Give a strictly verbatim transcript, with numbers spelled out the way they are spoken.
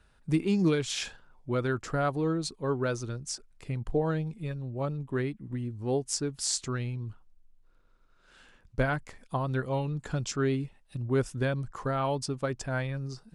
The English, whether travelers or residents, came pouring in one great revulsive stream. Back on their own country, and with them crowds of Italians